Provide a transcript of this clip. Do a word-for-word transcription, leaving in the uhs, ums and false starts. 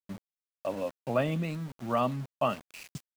of a flaming rum punch.